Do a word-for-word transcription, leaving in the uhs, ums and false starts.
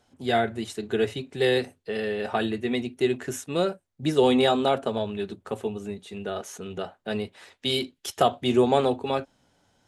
yerde işte grafikle e, halledemedikleri kısmı biz oynayanlar tamamlıyorduk kafamızın içinde aslında. Hani bir kitap, bir roman okumak